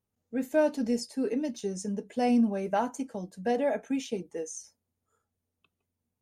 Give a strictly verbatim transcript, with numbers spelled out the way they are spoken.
Refer to these two images in the plane wave article to better appreciate this.